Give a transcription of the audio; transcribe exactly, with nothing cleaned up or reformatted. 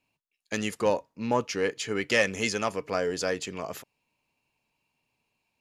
And you've got Modric, who again, he's another player who's aging like a